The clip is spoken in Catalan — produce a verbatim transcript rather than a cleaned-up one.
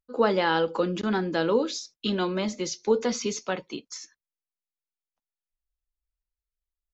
quallar al conjunt andalús i només disputa sis partits.